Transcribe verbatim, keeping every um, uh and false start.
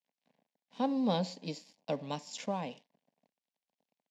Hummus is a must try